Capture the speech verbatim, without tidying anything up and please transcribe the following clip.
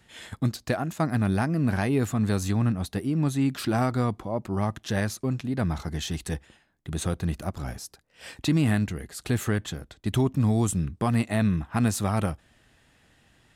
Und der Anfang einer langen Reihe von Versionen aus der E-Musik, Schlager, Pop, Rock, Jazz und Liedermachergeschichte, die bis heute nicht abreißt. Jimi Hendrix, Cliff Richard, die Toten Hosen, Boney M., Hannes Wader.